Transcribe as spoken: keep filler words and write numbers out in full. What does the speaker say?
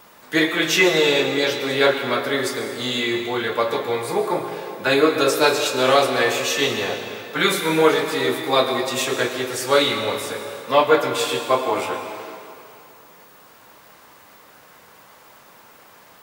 Переключение между ярким, отрывистым и более потоковым звуком дает достаточно разные ощущения. Плюс вы можете вкладывать еще какие-то свои эмоции, но об этом чуть-чуть попозже.